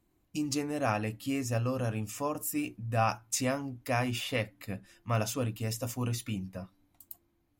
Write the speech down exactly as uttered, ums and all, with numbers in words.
In generale chiese allora rinforzi da Chiang Kai-shek, ma la sua richiesta fu respinta.